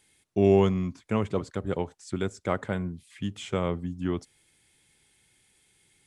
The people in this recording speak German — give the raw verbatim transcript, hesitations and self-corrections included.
Und genau, ich glaube, es gab ja auch zuletzt gar kein Feature-Video